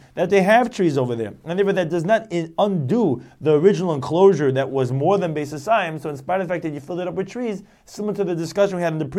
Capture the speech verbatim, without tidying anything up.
that they have trees over there. And therefore that does not undo the original enclosure that was more than Beis Hasayim. So in spite of the fact that you filled it up with trees, similar to the discussion we had in the